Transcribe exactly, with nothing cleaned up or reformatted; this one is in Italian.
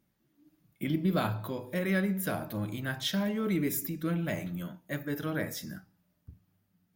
Il bivacco è realizzato in acciaio rivestito in legno e vetroresina.